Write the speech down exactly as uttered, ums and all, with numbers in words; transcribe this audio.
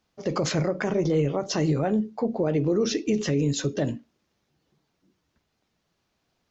Nazioarteko Ferrokarrila irratsaioan kukuari buruz hitz egin zuten.